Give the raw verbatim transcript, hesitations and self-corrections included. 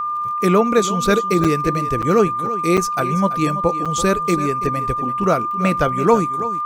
El hombre es un ser evidentemente biológico, es al mismo tiempo un ser evidentemente cultural, metabiológico.